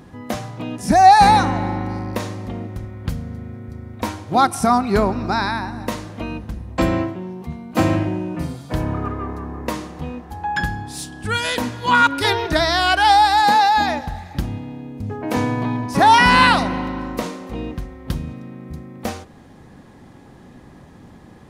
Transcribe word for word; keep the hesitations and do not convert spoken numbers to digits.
Tell me what's on your mind. Street walking daddy, tell me